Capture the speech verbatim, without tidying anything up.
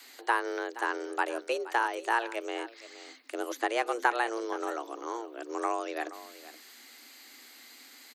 tan, tan variopinta y tal, que me, que me gustaría contarla en un monólogo, ¿no? El monólogo divertido.